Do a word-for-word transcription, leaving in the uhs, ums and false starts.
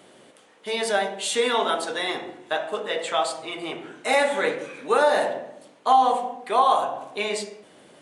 He is a shield unto them that put their trust in him. Every word of God is